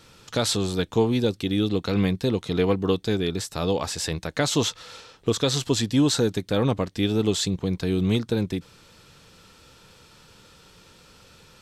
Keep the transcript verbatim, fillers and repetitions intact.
casos de COVID adquiridos localmente, lo que eleva el brote del estado a sesenta casos. Los casos positivos se detectaron a partir de los cincuenta y un mil treinta y